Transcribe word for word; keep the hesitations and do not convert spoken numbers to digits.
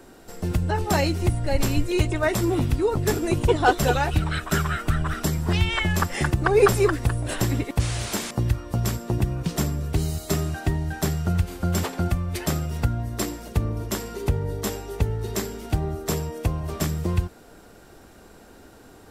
Давайте скорее, дети, возьму ёперный театр, а? Ну иди быстрее.